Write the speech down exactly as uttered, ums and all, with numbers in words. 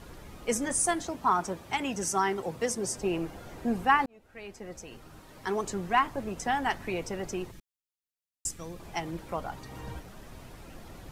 is an essential part of any design or business team who value creativity and want to rapidly turn that creativity into a useful end product.